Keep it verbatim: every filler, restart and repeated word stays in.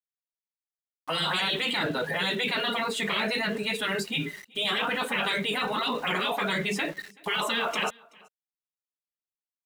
LLB के अंदर LLB के अंदर थोड़ा शिकायत ये रहती है स्टूडेंट्स की कि यहाँ पे जो फैकल्टी है वो लोग एडहॉक फैकल्टी से थोड़ा सा